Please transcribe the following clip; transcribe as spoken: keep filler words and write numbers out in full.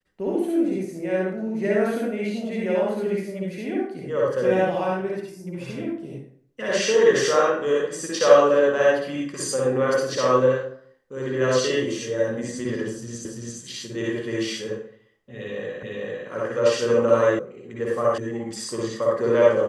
Doğru söyleyeceksin. Yani bu jenerasyon değişince yalan söyleyeceksin gibi bir şey yok ki. Yok tabii. Veya bahane üreteceksin gibi bir şey yok ki. Yani şöyle şu an lise çağları belki bir kısmı üniversite çağları böyle biraz şey geçiyor. Yani biz biliriz, biz, biz işte devir değişti. Ee, e, arkadaşlarım daha iyi. Bir de farklı dediğim psikolojik faktörler de var.